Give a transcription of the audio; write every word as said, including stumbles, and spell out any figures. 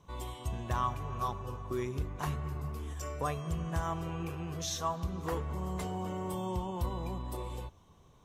Đào ngọc quê anh quanh năm sóng vỗ.